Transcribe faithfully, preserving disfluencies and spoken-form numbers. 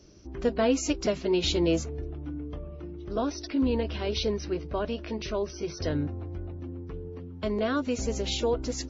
The basic definition is lost communications with body control system. And now this is a short description